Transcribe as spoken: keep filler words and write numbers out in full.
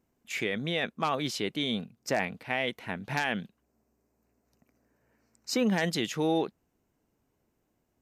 全面贸易协定展开谈判。信函指出，